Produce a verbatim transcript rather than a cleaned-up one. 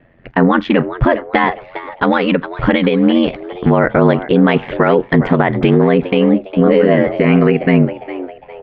I want you to put that, I want you to put it in me, or, or like in my throat until that dingly thing. Look at that dangly thing.